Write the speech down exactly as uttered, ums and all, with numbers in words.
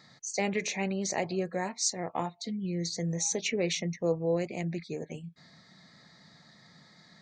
Standard Chinese ideographs are often used in this situation to avoid ambiguity.